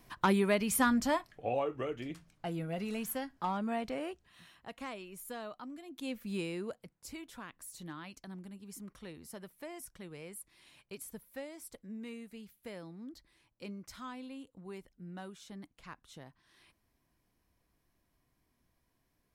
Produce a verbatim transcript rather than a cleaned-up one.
Are you ready, Santa? I'm ready. Are you ready, Lisa? I'm ready. Okay, so I'm going to give you two tracks tonight, and I'm going to give you some clues. So the first clue is it's the first movie filmed entirely with motion capture.